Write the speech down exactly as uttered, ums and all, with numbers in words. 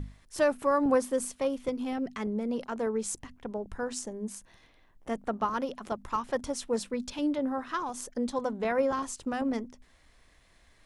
So firm was this faith in him and many other respectable persons, that the body of the prophetess was retained in her house until the very last moment.